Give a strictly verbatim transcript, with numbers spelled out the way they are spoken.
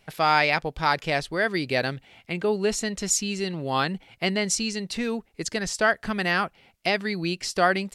Spotify, Apple Podcasts, wherever you get them, and go listen to season one. And then season two, it's going to start coming out every week starting